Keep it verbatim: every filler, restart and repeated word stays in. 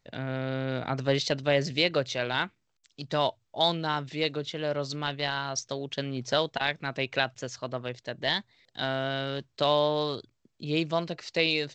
a dwadzieścia dwa jest w jego ciele i to ona w jego ciele rozmawia z tą uczennicą, tak, na tej klatce schodowej wtedy, to jej wątek w tej,